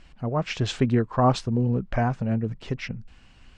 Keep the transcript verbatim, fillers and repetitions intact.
I watched his figure cross the moonlit path and enter the kitchen.